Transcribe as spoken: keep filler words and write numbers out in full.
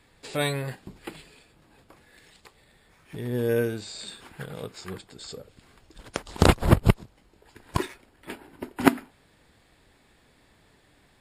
thing is, now let's lift this up.